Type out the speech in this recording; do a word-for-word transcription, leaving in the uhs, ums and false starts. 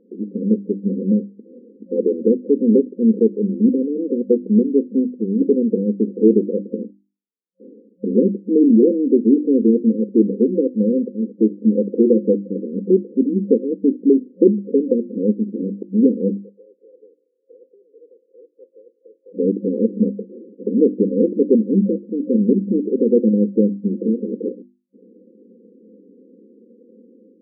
islamistischen Hamas. Bei dem gestrigen Luftangriff im Libanon gab es mindestens siebenunddreißig Todesopfer. Sechs Millionen Besucher werden auf dem hundertneunundachtzigsten Oktoberfest erwartet, für die voraussichtlich fünfhunderttausend Glas Bier aus. Welt eröffnet. Bundesgewalt mit dem Einsetzen von Münchens Oberbürgermeister Dieter Reiter.